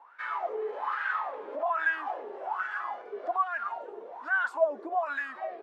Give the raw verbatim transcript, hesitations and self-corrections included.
Come on, Lee. Come on. Last one. Come on, Lee.